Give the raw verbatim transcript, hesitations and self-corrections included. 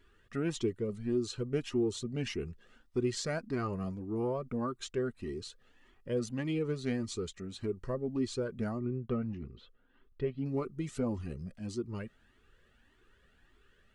characteristic of his habitual submission that he sat down on the raw, dark staircase, as many of his ancestors had probably sat down in dungeons, taking what befell him as it might.